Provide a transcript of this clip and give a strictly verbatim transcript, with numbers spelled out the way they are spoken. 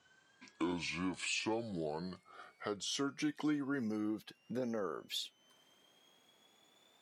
As if someone had surgically removed the nerves.